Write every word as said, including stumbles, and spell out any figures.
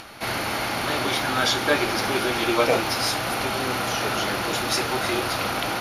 Мы обычно наши таргеты используем элеваторы после всех